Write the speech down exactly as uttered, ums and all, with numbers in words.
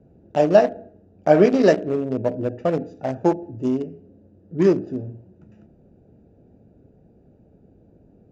I like, I really like knowing about electronics. I hope they will too.